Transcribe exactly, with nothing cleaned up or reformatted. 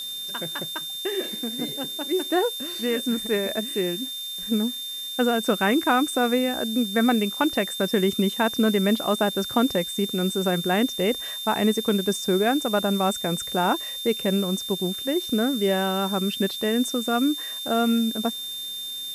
wie, wie ist das? Nee, das müsst ihr erzählen. Ne? Also als du reinkamst, da wir, wenn man den Kontext natürlich nicht hat, ne, den Mensch außerhalb des Kontexts sieht und es ist ein Blind Date, war eine Sekunde des Zögerns, aber dann war es ganz klar, wir kennen uns beruflich, ne, wir haben Schnittstellen zusammen. Ähm, was